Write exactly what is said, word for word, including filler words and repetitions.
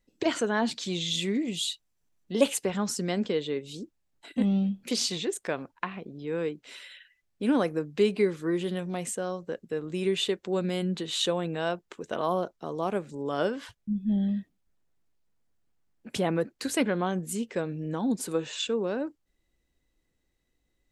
personnage qui juge l'expérience humaine que je vis. Mm. Puis je suis juste comme, aïe, aïe. You know, like the bigger version of myself, the, the leadership woman just showing up with a lot, a lot of love. Mm-hmm. Puis elle m'a tout simplement dit comme, non, tu vas show up